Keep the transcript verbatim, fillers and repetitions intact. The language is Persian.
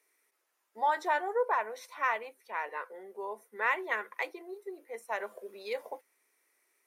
ماجرا رو براش تعریف کردم. اون گفت مریم اگه میدونی پسر خوبیه خب